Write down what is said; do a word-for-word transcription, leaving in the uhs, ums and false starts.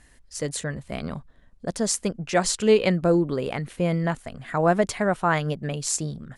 said Sir Nathaniel. "Let us think justly and boldly, and fear nothing, however terrifying it may seem."